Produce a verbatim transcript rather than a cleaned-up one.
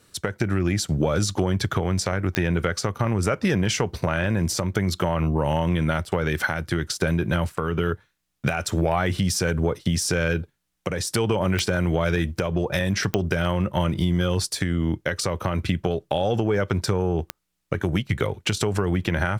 expected release was going to coincide with the end of ExileCon. Was that the initial plan and something's gone wrong and that's why they've had to extend it now further? That's why he said what he said, but I still don't understand why they double and triple down on emails to ExileCon people all the way up until like a week ago, just over a week and a half.